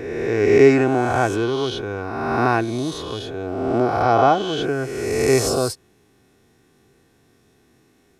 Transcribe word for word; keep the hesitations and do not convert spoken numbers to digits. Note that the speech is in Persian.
غیر منحصره باشه، ملموس باشه، معتبر باشه، احساس